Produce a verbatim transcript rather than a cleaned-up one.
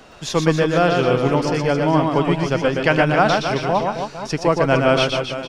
Sur mes élevages, vous lancez également un produit qui s'appelle Canal Vache, je crois. C'est quoi Canal Vache?